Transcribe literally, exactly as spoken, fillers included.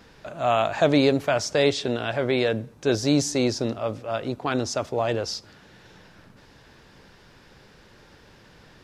uh, heavy infestation, a heavy uh, disease season of uh, equine encephalitis.